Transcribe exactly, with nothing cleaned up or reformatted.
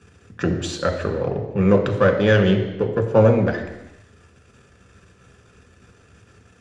Troops, after all, were not to fight the enemy, but were falling back.